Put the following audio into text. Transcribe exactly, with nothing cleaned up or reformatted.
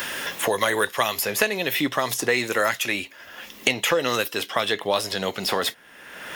for My Word prompts. I'm sending in a few prompts today that are actually internal if this project wasn't an open source.